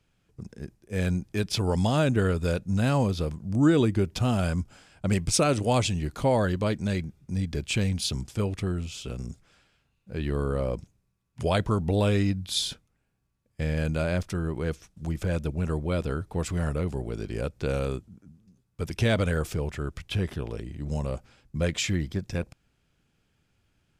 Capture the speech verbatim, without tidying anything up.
And it's a reminder that now is a really good time. I mean, besides washing your car, you might need, need to change some filters and your uh, wiper blades. And uh, after if we've had the winter weather, of course, we aren't over with it yet, uh, but the cabin air filter particularly, you want to make sure you get that